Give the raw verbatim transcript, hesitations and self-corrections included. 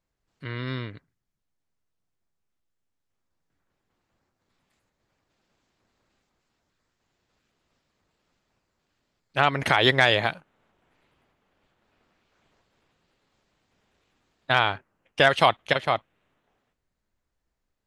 อืมอ่ามันขายยังไงอะฮะอ่าแก้วช็อตแก้วช็อต